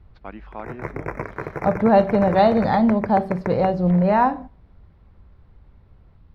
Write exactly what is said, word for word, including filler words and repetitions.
Was war die Frage jetzt noch? Ob du halt generell den Eindruck hast, dass wir eher so mehr